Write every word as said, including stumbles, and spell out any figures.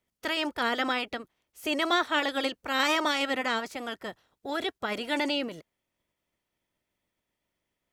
ഇത്രയും കാലമായിട്ടും സിനിമാ ഹാളുകളിൽ പ്രായമായവരുടെ ആവശ്യങ്ങൾക്ക് ഒരു പരിഗണനയുമില്ല.